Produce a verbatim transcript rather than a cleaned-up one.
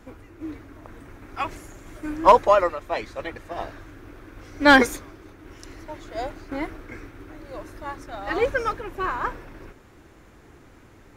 Oh. I'll pile on her face. I need a fart. Nice. Tasha? Yeah? You got fat up. At least I'm not going to fart.